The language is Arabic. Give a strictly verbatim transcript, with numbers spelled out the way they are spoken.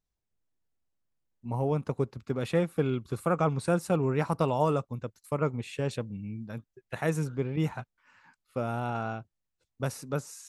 ما هو انت كنت بتبقى شايف ال... بتتفرج على المسلسل والريحة طالعه لك وانت بتتفرج من الشاشة، ب- انت حاسس بالريحة. ف بس بس